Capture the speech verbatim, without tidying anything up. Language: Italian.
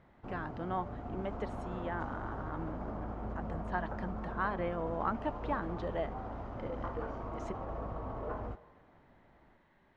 No? Il mettersi a, a danzare, a cantare o anche a piangere. Eh, se